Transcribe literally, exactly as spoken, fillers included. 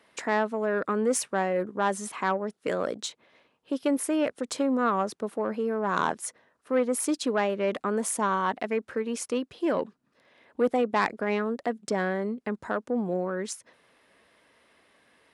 traveler on this road rises Haworth village. He can see it for two miles before he arrives, for it is situated on the side of a pretty steep hill, with a background of dun and purple moors.